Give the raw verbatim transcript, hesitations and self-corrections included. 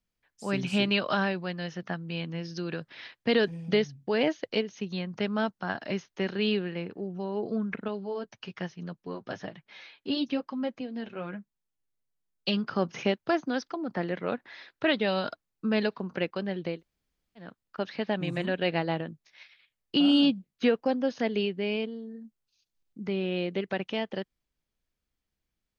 O el Sí, sí. genio, ay, bueno, ese también es duro. Pero Eh, después, el siguiente mapa es terrible. Hubo un robot que casi no pudo pasar. Y yo cometí un error en Cuphead, pues no es como tal error, pero yo me lo compré con el del, bueno, Cuphead a mí me lo ujú. regalaron. Ah, Y yo cuando salí del, de, del parque de atracciones,